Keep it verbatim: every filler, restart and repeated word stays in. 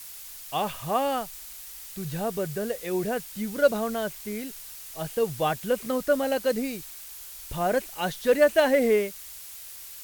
आहा! तुझ्याबद्दल एवढ्या तीव्र भावना असतील असं वाटलंच नव्हतं मला कधी. फारच आश्चर्याचं आहे हे.